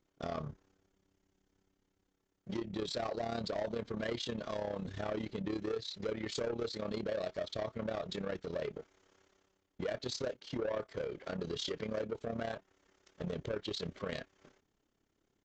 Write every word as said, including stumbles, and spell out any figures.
Um, it just outlines all the information on how you can do this. Go to your sold listing on eBay, like I was talking about, and generate the label. You have to select Q R code under the shipping label format, and then purchase and print.